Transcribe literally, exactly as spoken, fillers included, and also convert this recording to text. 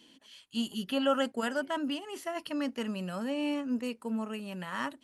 Y y que lo recuerdo también, y sabes que me terminó de de como rellenar,